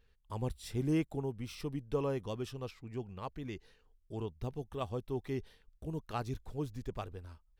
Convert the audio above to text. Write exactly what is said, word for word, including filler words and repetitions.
আমার ছেলে কোনও বিশ্ববিদ্যালয়ে গবেষণার সুযোগ না পেলে ওর অধ্যাপকরা হয়তো ওকে কোনও কাজের খোঁজ দিতে পারবে না।